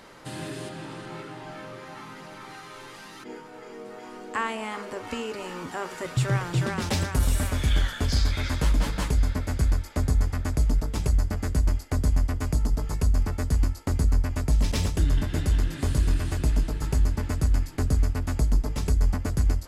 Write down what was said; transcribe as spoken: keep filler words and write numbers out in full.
I am the beating of the drum. drum, drum.